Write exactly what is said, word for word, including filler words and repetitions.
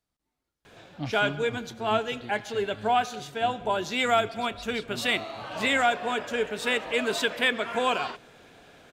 showed women's clothing. Actually, the prices fell by zero point two percent, zero point two percent in the September quarter.